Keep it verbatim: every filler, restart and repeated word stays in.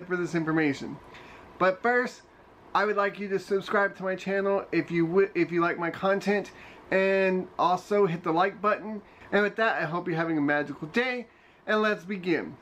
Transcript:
for this information. But first, I would like you to subscribe to my channel if you would, if you like my content, and also hit the like button. And with that, I hope you're having a magical day, and let's begin.